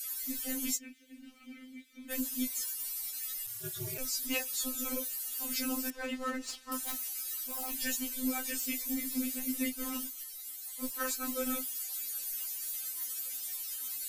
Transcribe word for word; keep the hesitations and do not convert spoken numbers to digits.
The twins get so so function of the calibers perfect. So I just need to I just need to do it later on. But first I'm gonna